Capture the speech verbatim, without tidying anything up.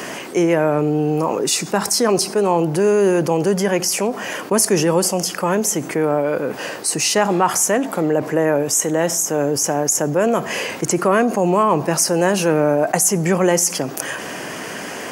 Et euh, je suis partie un petit peu dans deux, dans deux directions. Moi, ce que j'ai ressenti quand même, c'est que euh, ce cher Marcel, comme l'appelait euh, Céleste, euh, sa, sa bonne, était quand même pour moi un personnage euh, assez burlesque.